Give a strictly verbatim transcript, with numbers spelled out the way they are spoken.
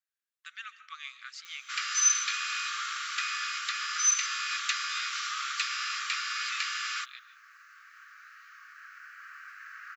También lo ocupan en, así en...